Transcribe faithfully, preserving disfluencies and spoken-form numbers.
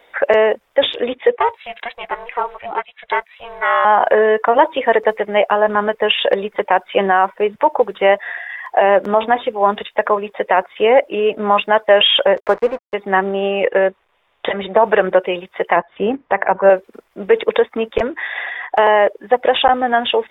Też licytacje, wcześniej Pan Michał mówił o licytacji na kolacji charytatywnej, ale mamy też licytację na Facebooku, gdzie można się włączyć w taką licytację i można też podzielić się z nami czymś dobrym do tej licytacji, tak aby być uczestnikiem. Zapraszamy na naszą